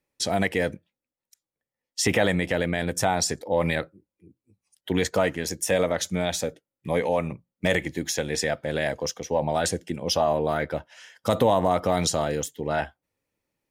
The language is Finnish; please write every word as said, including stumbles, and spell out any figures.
ainakin, että sikäli mikäli meillä ne chanssit on, ja tulisi kaikille sitten selväksi myös, että noi on merkityksellisiä pelejä, koska suomalaisetkin osaa olla aika katoavaa kansaa, jos tulee